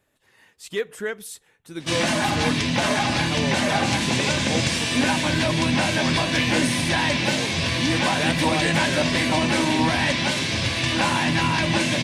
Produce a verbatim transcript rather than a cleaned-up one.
Skip trips to the grocery store to make multiple. That's why